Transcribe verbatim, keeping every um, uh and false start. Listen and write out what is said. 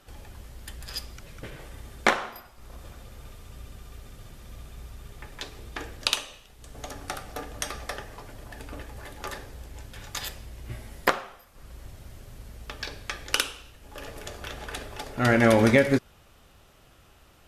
All right, now when we get this